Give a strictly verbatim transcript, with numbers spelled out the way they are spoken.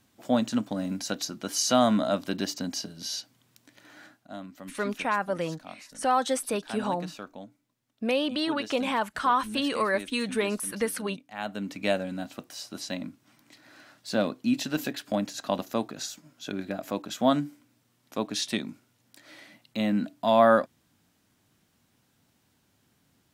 point in a plane such that the sum of the distances um, from, from traveling. So I'll just take so you home. Like a circle. Maybe we can have coffee or a few drinks this week. Add them together, and that's what's the same. So each of the fixed points is called a focus. So we've got focus one, focus two. In our